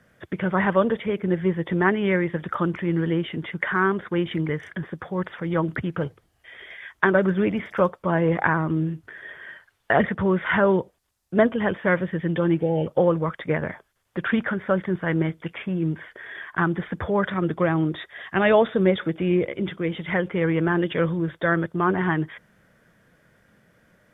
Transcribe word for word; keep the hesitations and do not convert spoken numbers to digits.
because I have undertaken a visit to many areas of the country in relation to CAMHS waiting lists and supports for young people. And I was really struck by, um, I suppose, how mental health services in Donegal all work together. The three consultants I met, the teams, um, the support on the ground. And I also met with the Integrated Health Area Manager, who is Dermot Monaghan.